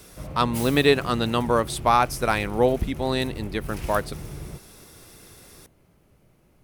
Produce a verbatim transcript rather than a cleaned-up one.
I'm limited on the number of spots that I enroll people in in different parts of